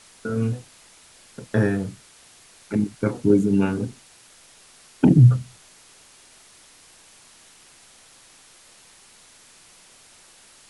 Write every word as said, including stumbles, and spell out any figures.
Então, é, é muita coisa, mano.